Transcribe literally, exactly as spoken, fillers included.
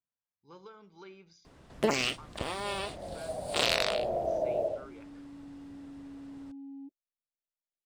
Lalonde leaves on Saint Uric.